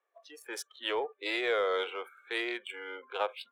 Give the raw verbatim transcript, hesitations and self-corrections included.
C'est Skio et euh, je fais du graphique